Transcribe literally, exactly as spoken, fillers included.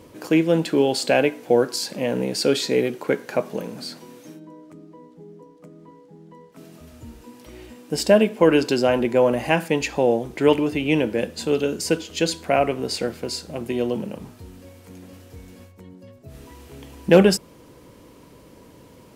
Cleveland tool static ports and the associated quick couplings. The static port is designed to go in a half inch hole drilled with a unibit so that it sits just proud of the surface of the aluminum. Notice